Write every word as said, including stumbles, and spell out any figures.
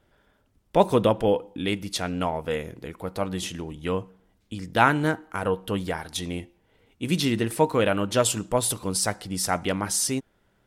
Poco dopo le diciannove del quattordici luglio, il Dan ha rotto gli argini. I vigili del fuoco erano già sul posto con sacchi di sabbia, ma, sen-